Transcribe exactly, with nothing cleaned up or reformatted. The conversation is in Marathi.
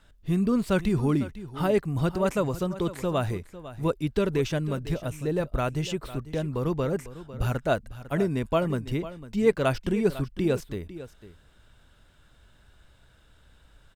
हिंदूंसाठी होळी हा एक महत्त्वाचा वसंतोत्सव आहे व इतर देशांमध्ये असलेल्या प्रादेशिक सुट्ट्यांबरोबरच भारतात आणि नेपाळमध्ये ती एक राष्ट्रीय सुट्टी असते.